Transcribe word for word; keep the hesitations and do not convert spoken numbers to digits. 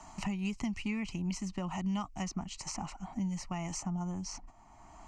Of her youth and purity, Missus Bell had not as much to suffer in this way as some others.